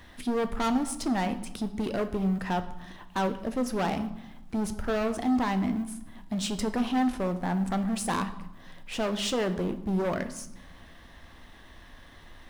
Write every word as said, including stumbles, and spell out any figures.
If you will promise tonight to keep the opium cup out of his way, these pearls and diamonds," and she took a handful of them from her sack, "shall assuredly be yours."